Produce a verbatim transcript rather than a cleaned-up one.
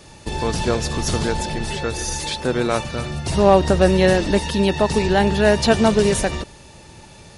Po Związku Sowieckim przez cztery lata. Wywołał to we mnie lekki niepokój i lęk, że Czarnobyl jest aktualny.